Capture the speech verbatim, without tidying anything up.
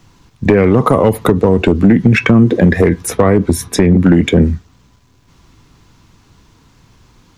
Der locker aufgebaute Blütenstand enthält zwei bis zehn Blüten.